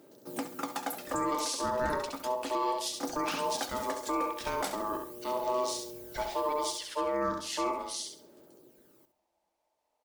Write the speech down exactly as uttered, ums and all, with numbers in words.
Foreign service.